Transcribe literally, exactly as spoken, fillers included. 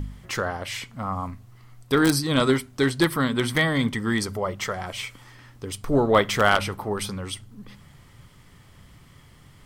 trash. Um, there is, you know, there's there's different, there's varying degrees of white trash. There's poor white trash, of course, and there's